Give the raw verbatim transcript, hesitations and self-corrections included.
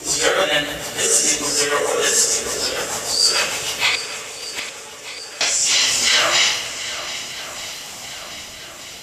Zero, and this is equal to zero, or this is equal to zero.